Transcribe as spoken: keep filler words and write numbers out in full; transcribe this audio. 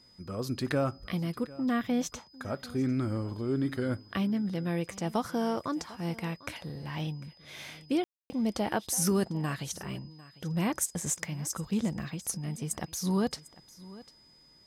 Börsenticker, einer guten Nachricht, Katrin Rönecke, einem Limerick der Woche und Holger Klein. Wir steigen mit der absurden Nachricht ein. Du merkst, es ist keine skurrile Nachricht, sondern sie ist absurd.